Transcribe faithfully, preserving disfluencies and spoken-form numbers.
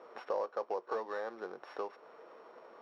install a couple of programs and it's still